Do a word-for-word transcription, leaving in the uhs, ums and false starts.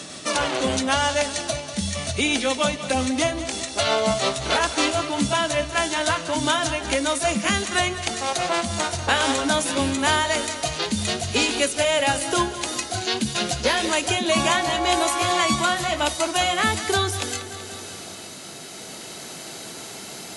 Con Ale y yo voy también. Rápido, compadre, trae a la comadre que nos deja el tren. Vámonos con Ale. ¿Y qué esperas tú? Ya no hay quien le gane, menos quien la iguale, va por Veracruz.